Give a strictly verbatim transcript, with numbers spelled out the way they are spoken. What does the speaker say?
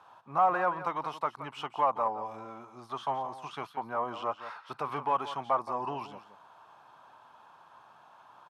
No ale ja bym tego też tak nie przekładał. Zresztą słusznie wspomniałeś, że, że te wybory się bardzo różnią.